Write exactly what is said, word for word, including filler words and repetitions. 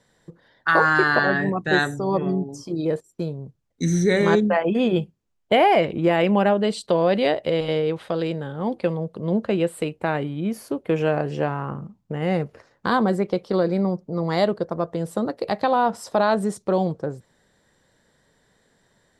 Como que pode Ah, uma tá pessoa bom. mentir assim? Mas Gente, aí, é, e aí, moral da história, é, eu falei não, que eu nun- nunca ia aceitar isso, que eu já, já, né? Ah, mas é que aquilo ali não, não era o que eu estava pensando, aqu- aquelas frases prontas.